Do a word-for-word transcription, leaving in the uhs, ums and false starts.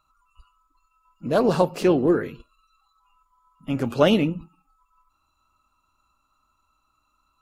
That'll help kill worry and complaining.